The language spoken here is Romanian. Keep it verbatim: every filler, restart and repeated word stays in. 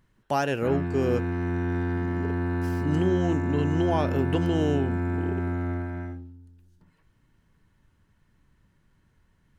pare rău că nu, nu, nu a, domnul